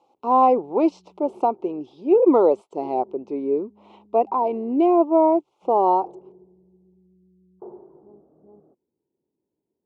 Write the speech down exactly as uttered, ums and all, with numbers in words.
I wished for something humorous to happen to you, but I never thought